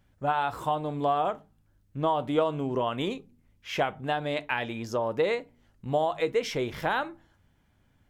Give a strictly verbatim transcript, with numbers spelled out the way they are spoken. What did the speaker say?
و خانمlar نادیا نورانی، شبنم علیزاده، مائده شیخم